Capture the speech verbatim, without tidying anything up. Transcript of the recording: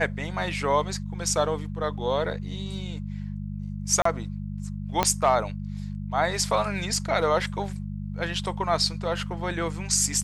é, bem mais jovens que começaram a ouvir por agora e, sabe, gostaram. Mas falando nisso, cara, eu acho que eu, a gente tocou no assunto, eu acho que eu vou ali ouvir um System.